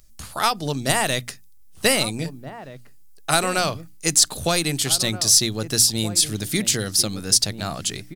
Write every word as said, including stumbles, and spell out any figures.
problematic thing. Problematic. I don't know. It's quite interesting to see what this means for the future of some of this technology.